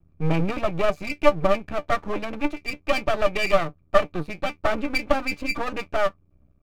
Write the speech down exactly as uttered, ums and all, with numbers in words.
ਮੈਨੂੰ ਲੱਗਿਆ ਸੀ ਕਿ ਬੈਂਕ ਖਾਤਾ ਖੋਲ੍ਹਣ ਵਿੱਚ ਇੱਕ ਘੰਟਾ ਲੱਗੇਗਾ, ਪਰ ਤੁਸੀਂ ਤਾਂ ਪੰਜ ਮਿੰਟਾਂ ਵਿੱਚ ਹੀ ਖੋਲ੍ਹ ਦਿੱਤਾ।